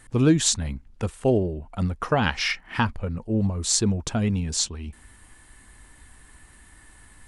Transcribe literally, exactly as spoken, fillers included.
The loosening, the fall, and the crash happen almost simultaneously.